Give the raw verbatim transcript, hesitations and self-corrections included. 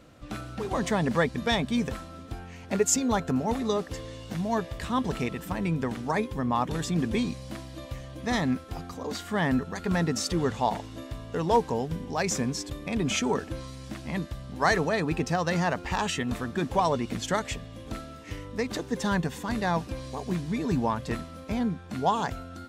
We weren't trying to break the bank either. And it seemed like the more we looked, the more complicated finding the right remodeler seemed to be. Then, a close friend recommended Stewart Hall. They're local, licensed, and insured. And right away, we could tell they had a passion for good quality construction. They took the time to find out what we really wanted and why.